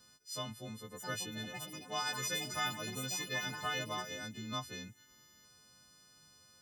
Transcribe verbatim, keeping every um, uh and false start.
some forms of oppression in it. But at the same time, are you going to sit there and cry about it and do nothing?